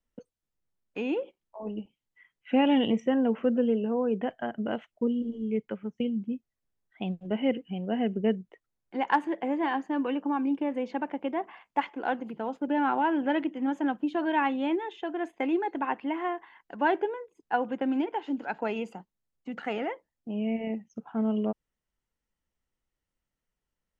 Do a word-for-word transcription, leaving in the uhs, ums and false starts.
ايه. قولي. فعلا الإنسان لو فضل اللي هو يدقق بقى في كل التفاصيل دي، هينبهر هينبهر بجد. لا أصل اساسا اصلا بقول لك هم عاملين كده زي شبكه كده تحت الارض، بيتواصلوا بيها مع بعض لدرجه ان مثلا لو في شجره عيانه، الشجره السليمه تبعت لها فيتامينز او فيتامينات عشان تبقى كويسه. انت متخيله؟ ياه، سبحان الله.